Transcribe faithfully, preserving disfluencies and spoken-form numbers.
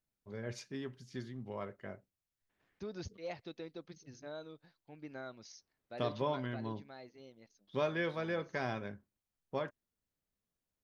conversa e eu preciso ir embora, cara. Tudo certo, eu também tô precisando. Combinamos. Tá Valeu bom, demais, meu valeu irmão? demais, Emerson. Somos Valeu, valeu, juntos. cara. Forte